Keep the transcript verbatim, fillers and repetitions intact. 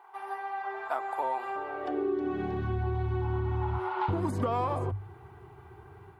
Who's that?